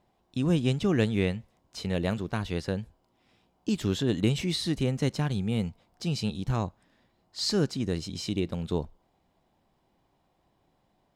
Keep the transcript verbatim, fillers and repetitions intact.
一位研究人员请了两组大学生，一组是连续四天在家里面进行一套设计的一系列动作，